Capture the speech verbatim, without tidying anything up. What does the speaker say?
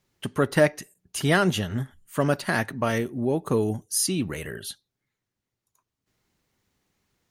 to protect Tianjin from attack by Wokou Sea raiders.